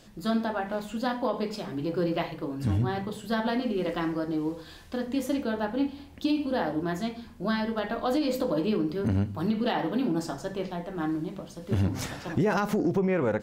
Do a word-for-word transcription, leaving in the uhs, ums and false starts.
जनताबाट सुझावको अपेक्षा हामीले गरिराखेको हुन्छौँ, उहाँहरूको सुझावलाई नै लिएर काम गर्ने हो। तर त्यसरी गर्दा पनि केही कुराहरूमा चाहिँ उहाँहरूबाट अझै यस्तो भइदिए हुन्थ्यो भन्ने कुराहरू पनि हुनसक्छ, त्यसलाई त मान्नु नै पर्छ। त्यो यहाँ आफू उपमेयर भएर